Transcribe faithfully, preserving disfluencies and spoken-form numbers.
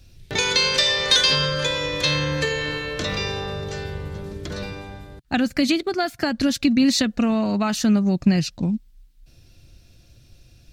А розкажіть, будь ласка, трошки більше про вашу нову книжку.